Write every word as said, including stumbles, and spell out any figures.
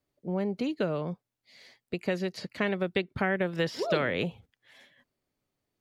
Wendigo, because it's kind of a big part of this Ooh. story.